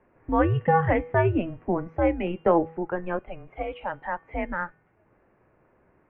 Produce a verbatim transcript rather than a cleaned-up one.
我依家喺西營盤西美道附近有停車場泊車嗎？